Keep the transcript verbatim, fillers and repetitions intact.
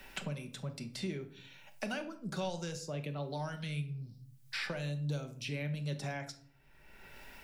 twenty twenty-two. And I wouldn't call this like an alarming trend of jamming attacks.